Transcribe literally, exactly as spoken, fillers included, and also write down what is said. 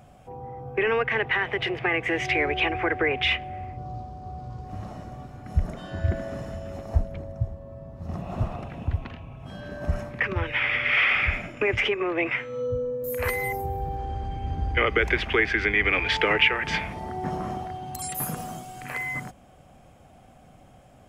We don't know what kind of pathogens might exist here. We can't afford a breach. Come on. We have to keep moving. You know, I bet this place isn't even on the star charts.